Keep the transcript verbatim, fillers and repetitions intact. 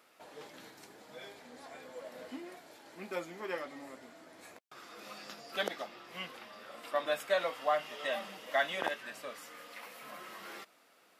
Chemical. Mm. From the scale of one to ten, can you rate the sauce?